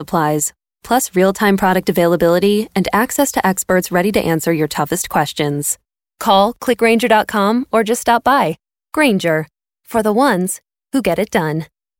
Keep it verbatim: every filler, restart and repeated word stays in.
applies. Plus real-time product availability and access to experts ready to answer your toughest questions. Call, click Grainger dot com, or just stop by. Grainger, for the ones who get it done.